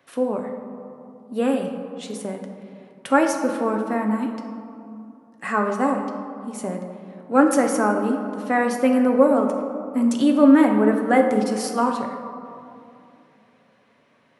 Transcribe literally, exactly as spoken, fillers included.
Four. Yea, she said, twice before a fair night. How is that? He said. Once I saw thee, the fairest thing in the world, and evil men would have led thee to slaughter.